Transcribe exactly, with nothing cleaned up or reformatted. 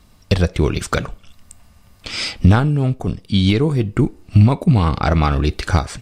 irratti waliif galu. Naannoon kun yeroo hedduu maquma armaan olitti kaafne